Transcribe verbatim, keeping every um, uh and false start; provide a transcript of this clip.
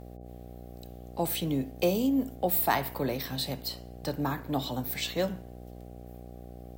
Of je nu één of vijf collega's hebt, dat maakt nogal een verschil.